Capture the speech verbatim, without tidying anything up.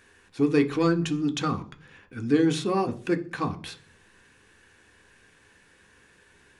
So they climbed to the top, and there saw a thick copse.